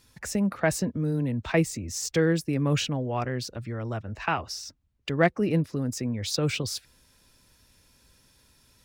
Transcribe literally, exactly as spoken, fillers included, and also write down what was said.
Waxing crescent moon in Pisces stirs the emotional waters of your eleventh house, directly influencing your social sphere.